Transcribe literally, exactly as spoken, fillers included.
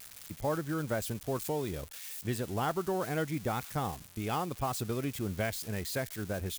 be part of your investment portfolio. Visit Labrador Energy dot com. Beyond the possibility to invest in a sector that historically